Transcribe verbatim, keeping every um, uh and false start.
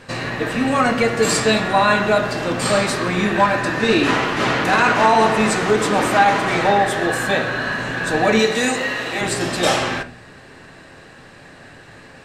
If you want to get this thing lined up to the place where you want it to be, not all of these original factory holes will fit. So what do you do? Here's the tip.